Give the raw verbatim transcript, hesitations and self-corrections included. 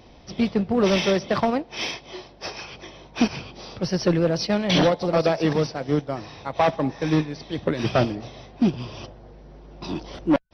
espíritu impuro dentro de este joven. Proceso de liberación. En What other evils have you done apart from killing these people in the family?